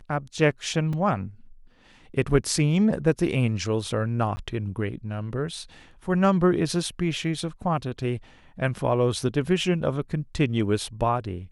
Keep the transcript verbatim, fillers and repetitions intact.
Objection one. It would seem that the angels are not in great numbers, for number is a species of quantity, and follows the division of a continuous body.